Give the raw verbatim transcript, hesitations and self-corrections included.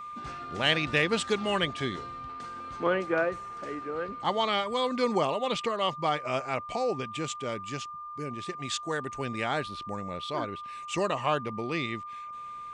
Lanny Davis, good morning to you. Morning, guys. How you doing? I want to. Well, I'm doing well. I want to start off by uh, a poll that just uh, just you know, just hit me square between the eyes this morning when I saw it. It was sort of hard to believe.